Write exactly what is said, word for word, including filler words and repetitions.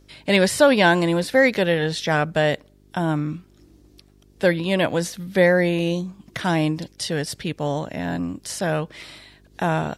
And he was so young, and he was very good at his job, but um, the unit was very kind to his people. And so uh,